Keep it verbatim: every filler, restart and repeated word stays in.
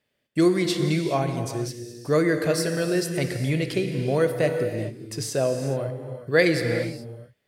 You'll reach new audiences, grow your customer list, and communicate more effectively to sell more, raise more.